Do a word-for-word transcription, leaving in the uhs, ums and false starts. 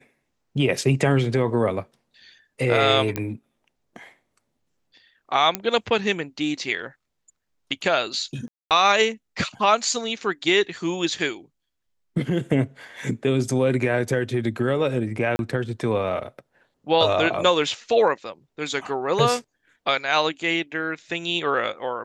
Yes, he turns into a gorilla. Um, And I'm gonna put him in D tier because I constantly forget who is who. there was the one guy who turned into the gorilla and the guy who turned into a Well, there, uh no, there's four of them. There's a gorilla, that's an alligator thingy, or a or